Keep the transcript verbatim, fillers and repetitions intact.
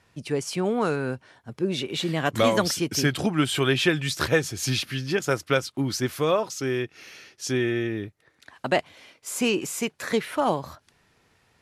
Situation euh, un peu gé- génératrice bah, d'anxiété. Ces troubles sur l'échelle du stress, si je puis dire, ça se place où? C'est fort, c'est... c'est... Ah ben, c'est, c'est très fort.